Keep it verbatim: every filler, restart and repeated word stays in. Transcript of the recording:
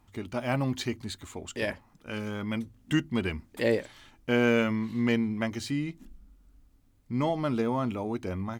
Der er nogle tekniske forskelle, ja. øh, men dyt med dem. Ja, ja. Øh, men man kan sige, når man laver en lov i Danmark,